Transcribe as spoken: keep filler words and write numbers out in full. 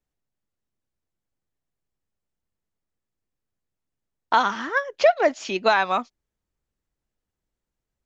啊，这么奇怪吗？